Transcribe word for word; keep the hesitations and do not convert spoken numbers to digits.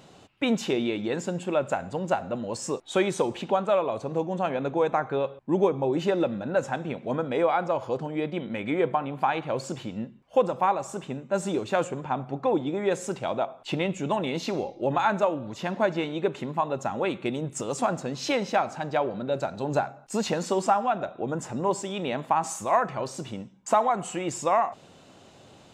并且也延伸出了展中展的模式。所以首批关照了老城头工创园的各位大哥，如果某一些冷门的产品，我们没有按照合同约定每个月帮您发一条视频，或者发了视频，但是有效询盘不够一个月四条的，请您主动联系我，我们按照五千块钱一个平方的展位给您折算成线下参加我们的展中展。之前收三万的，我们承诺是一年发十二条视频，三万除以十二。